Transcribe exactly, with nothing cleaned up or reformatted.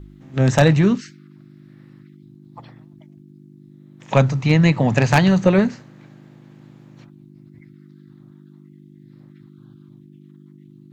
¿Dónde sale Juice? ¿Cuánto tiene? ¿Como tres años tal vez?